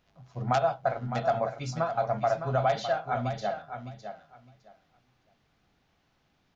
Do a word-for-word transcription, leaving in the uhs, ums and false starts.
formada per metamorfisme a temperatura baixa a mitjana.